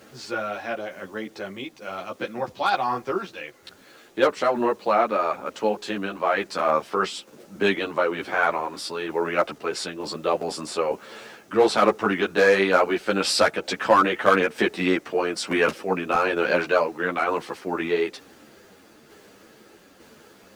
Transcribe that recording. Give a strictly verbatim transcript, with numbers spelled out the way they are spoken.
Uh, had a, a great uh, meet uh, up at North Platte on Thursday. Yep, traveled North Platte, uh, a twelve-team invite, uh, first big invite we've had, honestly, where we got to play singles and doubles, and so girls had a pretty good day. Uh, we finished second to Kearney. Kearney had fifty-eight points. We had forty-nine. They edged out Grand Island for forty-eight.